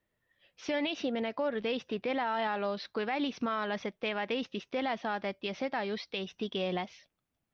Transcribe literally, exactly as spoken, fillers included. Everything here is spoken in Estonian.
See on esimene kord Eesti teleajaloos, kui välismaalased teevad Eestis telesaadet ja seda just eesti keeles.